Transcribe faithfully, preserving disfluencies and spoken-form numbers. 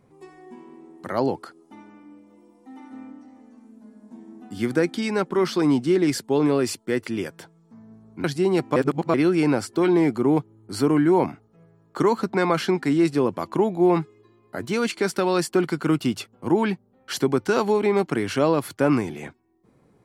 Пролог. Евдокии на прошлой неделе исполнилось пять лет. На рождение Павел подарил ей настольную игру «За рулем». Крохотная машинка ездила по кругу, а девочке оставалось только крутить руль, чтобы та вовремя проезжала в тоннели.